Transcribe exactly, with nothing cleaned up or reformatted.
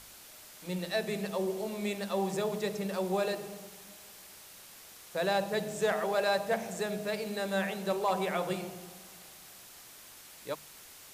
من أب أو أم أو زوجة أو ولد فلا تجزع ولا تحزن فإن ما عند الله عظيم.